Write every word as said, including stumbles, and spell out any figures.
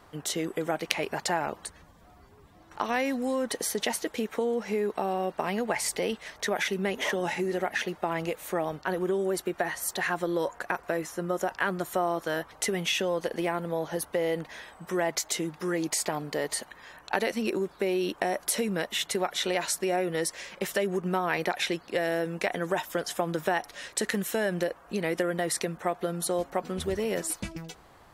to eradicate that out. I would suggest to people who are buying a Westie to actually make sure who they're actually buying it from, and it would always be best to have a look at both the mother and the father to ensure that the animal has been bred to breed standard. I don't think it would be uh, too much to actually ask the owners if they would mind actually um, getting a reference from the vet to confirm that, you know, there are no skin problems or problems with ears.